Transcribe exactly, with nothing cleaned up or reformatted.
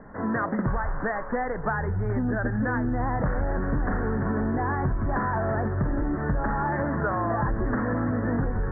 And I'll be right back at it by the end of the night. That airplane in the night sky like two stars. I can